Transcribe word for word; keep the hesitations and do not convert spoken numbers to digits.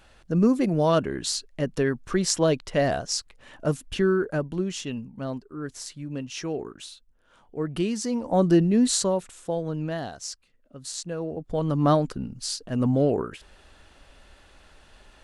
The moving waters, at their priest-like task of pure ablution round earth's human shores, or gazing on the new soft fallen mask of snow upon the mountains and the moors.